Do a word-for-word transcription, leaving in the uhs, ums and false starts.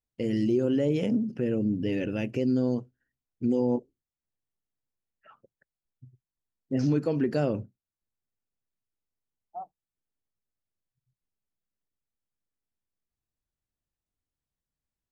el League of Legends, pero de verdad que no, no, es muy complicado.